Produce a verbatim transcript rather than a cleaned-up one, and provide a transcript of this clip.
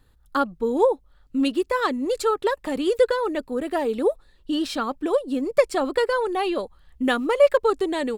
అబ్బో, మిగతా అన్ని చోట్లా ఖరీదుగా ఉన్న కూరగాయలు ఈ షాప్లో ఎంత చవకగా ఉన్నాయో నమ్మలేకపోతున్నాను!